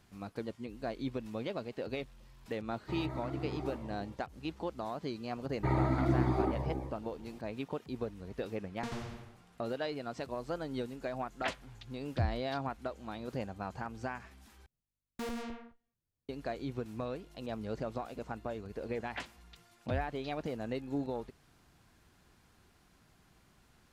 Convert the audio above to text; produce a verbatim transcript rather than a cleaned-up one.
mà cập nhật những cái event mới nhất vào cái tựa game, để mà khi có những cái event uh, tặng gift code đó thì anh em có thể vào tham gia và nhận hết toàn bộ những cái gift code event của cái tựa game này nhá. Ở dưới đây thì nó sẽ có rất là nhiều những cái hoạt động, những cái hoạt động mà anh có thể là vào tham gia những cái event mới. Anh em nhớ theo dõi cái fanpage của cái tựa game này. Ngoài ra thì anh em có thể là lên Google